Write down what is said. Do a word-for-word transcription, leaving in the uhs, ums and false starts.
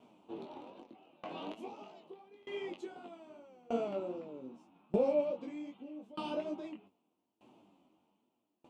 Vai, Corinthians! Rodrigo Varanda em